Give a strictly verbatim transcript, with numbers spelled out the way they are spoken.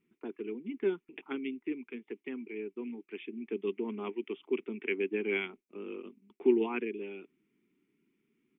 Statele Unite, amintim că în septembrie domnul președinte Dodon a avut o scurtă întrevedere uh, în culoarele